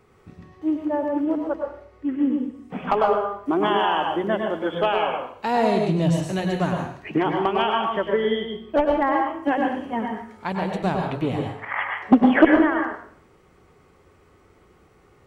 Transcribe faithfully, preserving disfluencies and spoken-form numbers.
Halo, mga dinas berdua. Eh, dinas anak jebak. Ngak mga ang sabi. Lala, anak jebak dia. Ikutna.